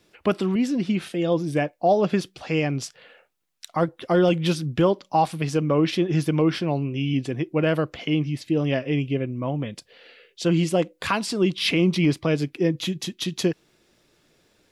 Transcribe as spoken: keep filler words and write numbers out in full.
But the reason he fails is that all of his plans are are like just built off of his emotion, his emotional needs and whatever pain he's feeling at any given moment. So he's like constantly changing his plans to to to, to